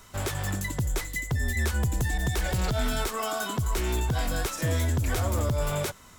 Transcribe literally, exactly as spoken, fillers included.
Better run, better take cover.